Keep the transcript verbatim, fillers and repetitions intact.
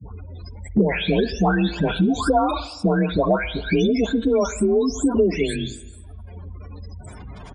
Er stellt seinen Versuch dar, seine charakteristische Situation zu regeln.